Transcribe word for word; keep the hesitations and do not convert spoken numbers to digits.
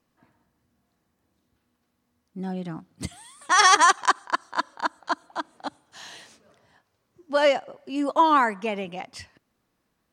No, you don't. Well, you are getting it.